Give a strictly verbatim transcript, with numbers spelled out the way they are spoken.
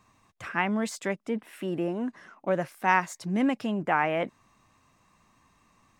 time-restricted feeding or the fast mimicking diet